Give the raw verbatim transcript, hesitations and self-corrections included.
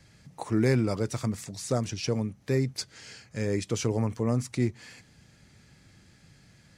כולל הרצח המפורסם של שרון טייט, אשתו של רומן פולנסקי.